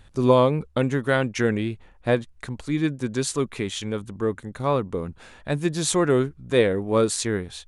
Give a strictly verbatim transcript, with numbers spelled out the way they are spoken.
The long underground journey had completed the dislocation of the broken collarbone, and the disorder there was serious.